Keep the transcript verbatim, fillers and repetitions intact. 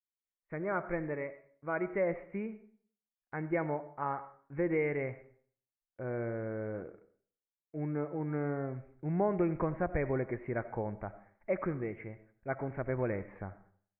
Se andiamo a prendere vari testi, andiamo a vedere eh, un, un, un mondo inconsapevole che si racconta. Ecco invece la consapevolezza.